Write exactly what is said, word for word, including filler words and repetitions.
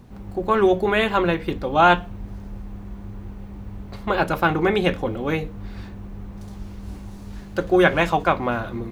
กูก็รู้ว่ากูไม่ได้ทำอะไรผิดแต่ว่ามันอาจจะฟังดูไม่มีเหตุผลนะเว้ยแต่กูอยากได้เขากลับมามึง